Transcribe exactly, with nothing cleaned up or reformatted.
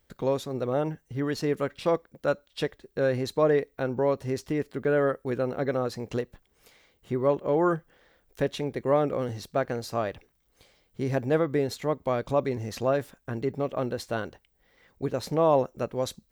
close on the man. He received a shock that checked uh, his body and brought his teeth together with an agonizing clip. He rolled over, fetching the ground on his back and side. He had never been struck by a club in his life and did not understand. With a snarl that was